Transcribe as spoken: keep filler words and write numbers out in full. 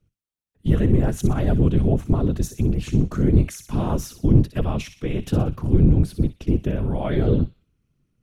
Jeremias Meyer wurde Hofmaler des englischen Königspaars und er war später Gründungsmitglied der Royal